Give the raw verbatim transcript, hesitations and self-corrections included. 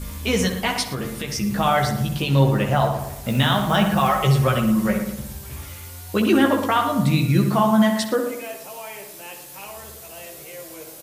is an expert at fixing cars, and he came over to help, and now my car is running great. When you have a problem, do you call an expert?